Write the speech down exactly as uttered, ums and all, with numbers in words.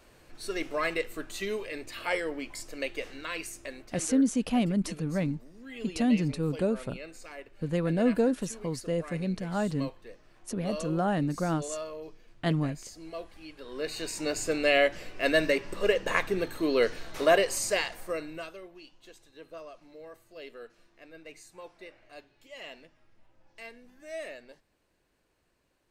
So they brined it for two entire weeks to make it nice and tender. As soon as he came into the ring, really he turned into a gopher, but there were no gopher's holes there for him to hide in, so he had to lie in the grass and wait. Smoky deliciousness in there, and then they put it back in the cooler, let it set for another week just to develop more flavor, and then they smoked it again, and then